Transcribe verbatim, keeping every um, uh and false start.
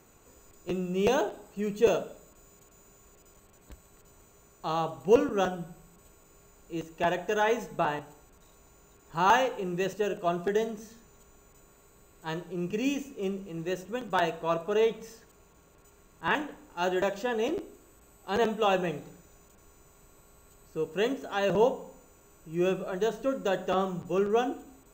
In near future, a bull run is characterized by high investor confidence, an increase in investment by corporates, and a reduction in unemployment. So friends, I hope you have understood the term bull run.